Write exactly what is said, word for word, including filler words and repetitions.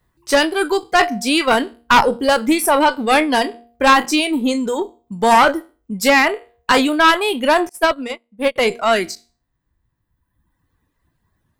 चंद्रगुप्तक जीवन आ उपलब्धि सभक वर्णन प्राचीन हिंदू, बौद्ध, जैन आ यूनानी ग्रंथ सभमे भेटैत अछि।